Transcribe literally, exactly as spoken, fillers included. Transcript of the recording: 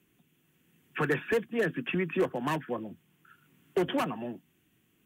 for the safety and security of Omanfo no otu anamo